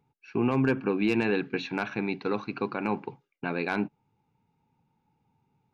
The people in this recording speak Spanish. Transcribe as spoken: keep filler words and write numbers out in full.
Su nombre proviene del personaje mitológico Canopo, navegante.